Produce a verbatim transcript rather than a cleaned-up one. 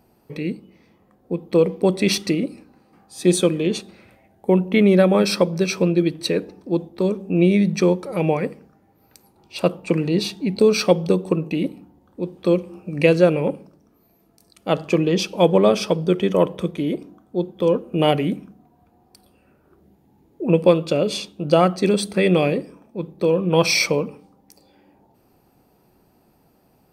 उत्तर पचिशटी। ছেচল্লিশ কোনটি নিরাময় শব্দের সন্ধিবিচ্ছেদ? उत्तर নির যোগ আময়। সাতচল্লিশ ইতর শব্দ কোনটি? उत्तर গেজানো। আটচল্লিশ অবলা শব্দটির অর্থ কী? उत्तर নারী। ঊনপঞ্চাশ যা চিরস্থায়ী নয়? उत्तर নশ্বর।